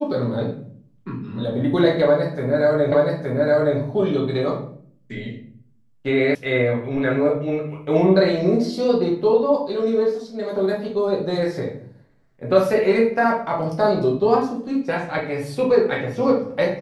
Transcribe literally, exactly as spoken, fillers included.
Superman, Ujú. la película que van a estrenar ahora, van a estrenar ahora en julio, creo, Sí. que es eh, una nue- un, un reinicio de todo el universo cinematográfico de D C. Entonces, él está apostando todas sus fichas a que, super, a que, super,